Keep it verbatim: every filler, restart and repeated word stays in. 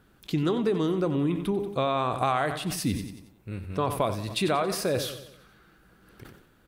que não demanda muito a, a arte em si. Uhum. Então, a fase de tirar o excesso.